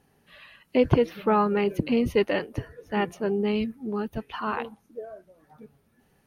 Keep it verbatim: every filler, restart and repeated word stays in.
It is from its incident that the name was applied.